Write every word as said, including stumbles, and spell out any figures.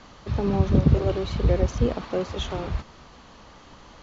Это можно в Беларуси или России, а что и США.